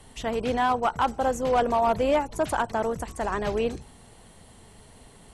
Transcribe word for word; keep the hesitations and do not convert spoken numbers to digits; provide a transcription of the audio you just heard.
مشاهدينا، وأبرز المواضيع تتأطر تحت العناوين: